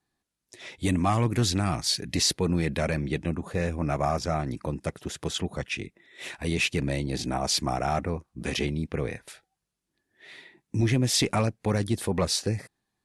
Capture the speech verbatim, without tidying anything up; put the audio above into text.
Jen málo kdo z nás disponuje darem jednoduchého navázání kontaktu s posluchači a ještě méně z nás má rádo veřejný projev. Můžeme si ale poradit v oblastech,